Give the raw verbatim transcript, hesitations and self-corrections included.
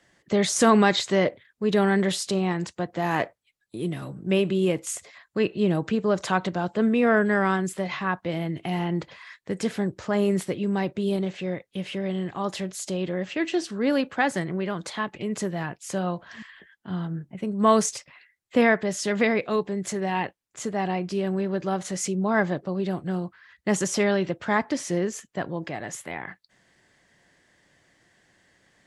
there's so much that we don't understand, but that, you know, maybe it's, we, you know, people have talked about the mirror neurons that happen and the different planes that you might be in if you're, if you're in an altered state, or if you're just really present and we don't tap into that. So um, I think most therapists are very open to that, to that idea. And we would love to see more of it, but we don't know necessarily the practices that will get us there.